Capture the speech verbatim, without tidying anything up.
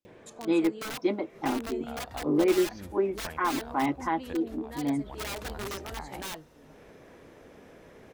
Native to Dimmitt County were later squeezed out by Apache and Comanche.